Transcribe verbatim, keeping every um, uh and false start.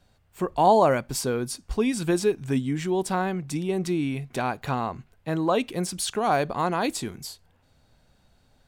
For all our episodes, please visit the usual time d n d dot com and like and subscribe on iTunes.